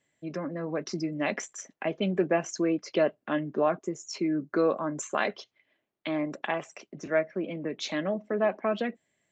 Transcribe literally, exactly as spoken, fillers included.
you don't know what to do next, I think the best way to get unblocked is to go on Slack and ask directly in the channel for that project.